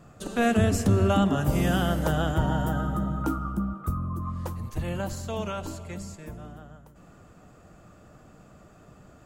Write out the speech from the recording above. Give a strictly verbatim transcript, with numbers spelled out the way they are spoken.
Esperes la mañana entre las horas que se van.